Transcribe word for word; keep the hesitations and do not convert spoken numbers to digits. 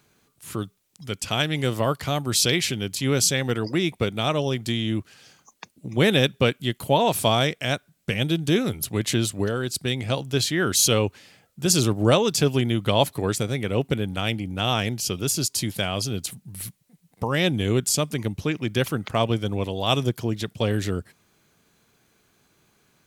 for the timing of our conversation. It's U S Amateur Week, but not only do you win it, but you qualify at Bandon Dunes, which is where it's being held this year. So this is a relatively new golf course. I think it opened in ninety-nine. So this is two thousand. It's brand new. It's something completely different probably than what a lot of the collegiate players are